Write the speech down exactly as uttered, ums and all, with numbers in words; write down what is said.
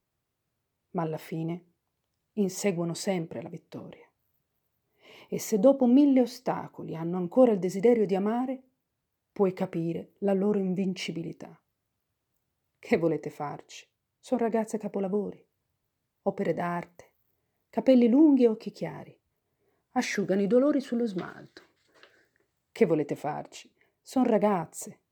Ma alla fine inseguono sempre la vittoria. E se dopo mille ostacoli hanno ancora il desiderio di amare, puoi capire la loro invincibilità. Che volete farci? Sono ragazze capolavori, opere d'arte, capelli lunghi e occhi chiari, asciugano i dolori sullo smalto. Che volete farci? Sono ragazze,